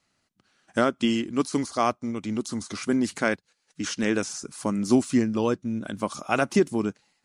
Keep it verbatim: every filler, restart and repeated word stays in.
Ja, die Nutzungsraten und die Nutzungsgeschwindigkeit, wie schnell das von so vielen Leuten einfach adaptiert wurde.